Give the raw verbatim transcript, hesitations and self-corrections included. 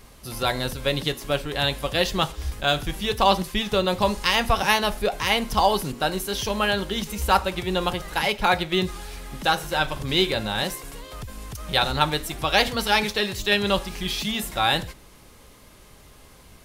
Sozusagen, also wenn ich jetzt zum Beispiel einen Quaresh mache äh, für viertausend Filter und dann kommt einfach einer für eintausend, dann ist das schon mal ein richtig satter Gewinn, dann mache ich drei K Gewinn und das ist einfach mega nice. Ja, dann haben wir jetzt die Quareshmas reingestellt, jetzt stellen wir noch die Klischees rein.